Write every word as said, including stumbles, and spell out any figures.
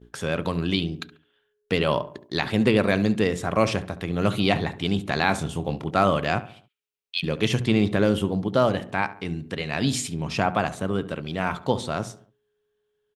acceder con un link, pero la gente que realmente desarrolla estas tecnologías las tiene instaladas en su computadora, y lo que ellos tienen instalado en su computadora está entrenadísimo ya para hacer determinadas cosas,